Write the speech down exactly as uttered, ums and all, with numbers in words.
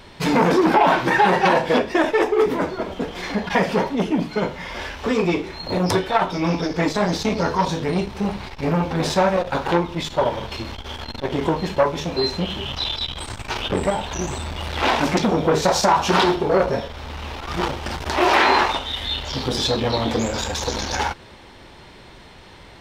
Hai capito? Quindi è un peccato non pensare sempre a cose dritte e non pensare a colpi sporchi, perché i colpi sporchi sono questi. Peccato. Anche tu con quel sassaccio brutto, guarda te. E questo ce l'abbiamo anche nella festa.